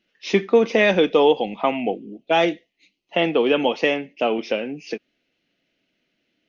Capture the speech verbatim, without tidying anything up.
雪糕車去到紅磡蕪湖街，聽到音樂聲就想食